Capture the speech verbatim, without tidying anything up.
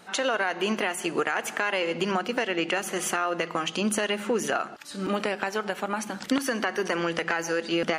celor dintre asigurați care, din motive religioase sau de conștiință, refuză. Sunt multe cazuri de forma asta? Nu sunt atât de multe cazuri de